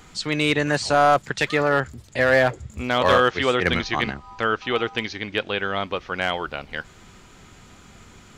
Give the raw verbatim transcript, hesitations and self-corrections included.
So we need in this uh, particular area. No, there are a few other things you can. Now. There are a few other things you can get later on, but for now we're done here.